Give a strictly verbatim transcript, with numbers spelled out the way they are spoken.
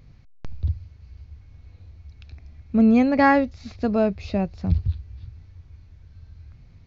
мне нравится с тобой общаться